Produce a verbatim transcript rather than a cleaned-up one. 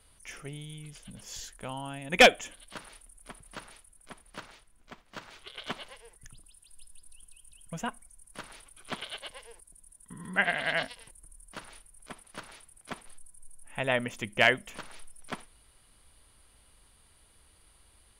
trees and the sky and a goat. What's that? Hello, Mister Goat.